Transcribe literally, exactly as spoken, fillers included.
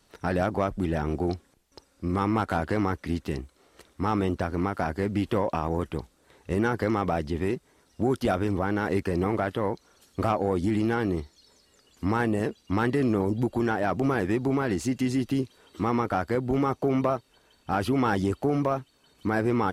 ale agwa bilango mama ka ke ma kriten mama ntake maka ke bito awoto ena ke mabajeve wuti avemvana eke nongato nga o yilinane mane mande no bukuna ya buma eve buma le city city mama ka ke buma komba ajuma ye komba ma eve ma